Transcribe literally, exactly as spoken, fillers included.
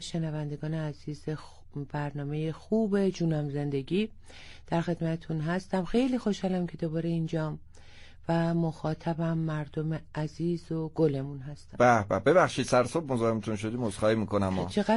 شنوندگان عزیز برنامه خوب جونم زندگی در خدمتون هستم. خیلی خوشحالم که دوباره اینجام و مخاطبم مردم عزیز و گلمون هستم. به به ببخشید سرصبح مزاحمتون شدیم، عذرخواهی میکنم.